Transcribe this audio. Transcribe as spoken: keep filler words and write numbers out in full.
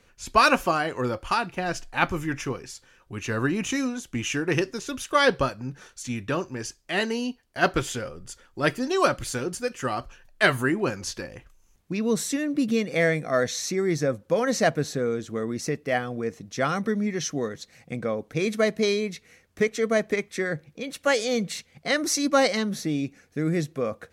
Spotify, or the podcast app of your choice. Whichever you choose, be sure to hit the subscribe button so you don't miss any episodes, like the new episodes that drop every Wednesday. We will soon begin airing our series of bonus episodes where we sit down with John Bermuda Schwartz and go page by page, picture by picture, inch by inch, M C by M C through his book,